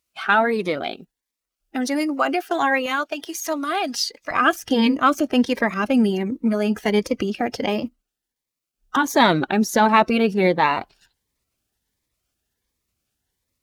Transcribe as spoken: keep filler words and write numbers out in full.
How are you doing? I'm doing wonderful, Arielle. Thank you so much for asking. Also, thank you for having me. I'm really excited to be here today. Awesome. I'm so happy to hear that.